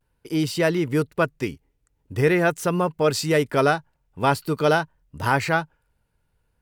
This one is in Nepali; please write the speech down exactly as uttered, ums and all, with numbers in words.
एसियाली व्युत्पत्ति धेरै हदसम्म पर्सियाई कला, वास्तुकला, भाषा